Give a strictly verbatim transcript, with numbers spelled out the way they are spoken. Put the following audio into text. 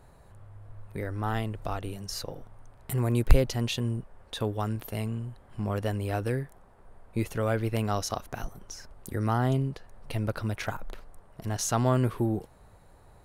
We are mind, body, and soul. And when you pay attention to one thing more than the other, you throw everything else off balance. Your mind can become a trap. And as someone who